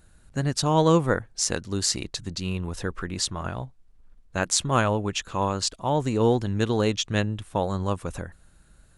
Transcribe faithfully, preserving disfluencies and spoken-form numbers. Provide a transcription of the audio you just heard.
"Then it's all over," said Lucy to the dean with her pretty smile, that smile which caused all the old and middle-aged men to fall in love with her.